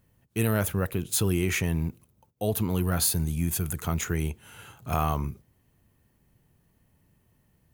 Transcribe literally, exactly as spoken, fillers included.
interethnic reconciliation ultimately rests in the youth of the country. Um,